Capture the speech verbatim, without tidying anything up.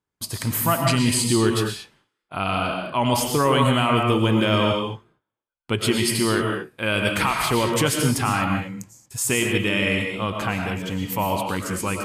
to confront Jimmy Stewart, uh, almost throwing him out of the window. But Jimmy Stewart, uh, the cops show up just in time to save the day. Oh, kind of. Jimmy falls, breaks his leg.